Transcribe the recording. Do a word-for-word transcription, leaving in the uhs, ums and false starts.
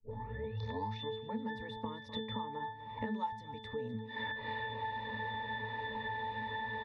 versus women's response to trauma, and lots in between.